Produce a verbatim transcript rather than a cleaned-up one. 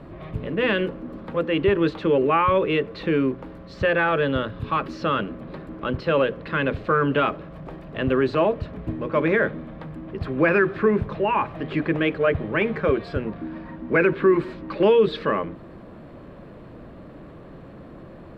And then what they did was to allow it to set out in a hot sun until it kind of firmed up. And the result, look over here. It's weatherproof cloth that you can make like raincoats and weatherproof clothes from.